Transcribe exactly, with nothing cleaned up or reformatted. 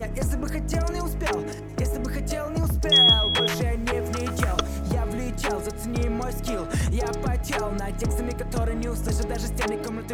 Если бы хотел, не успел, если бы хотел, не успел. Больше я не влетел, я влетел, зацени мой скилл. Я потел над текстами, которые не услышат даже стены комнаты.